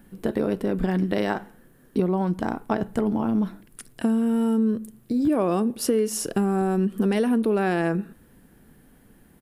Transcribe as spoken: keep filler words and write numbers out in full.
ajattelijoita ja brändejä, joilla on tämä ajattelumaailma? Ähm, joo, siis ähm, no meillähän tulee